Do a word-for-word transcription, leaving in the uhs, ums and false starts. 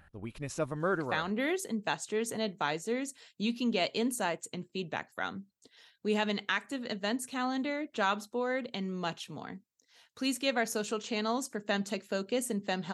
The weakness of a murderer. Founders, investors, and advisors you can get insights and feedback from. We have an active events calendar, jobs board, and much more. Please give our social channels for Femtech Focus and FemHealth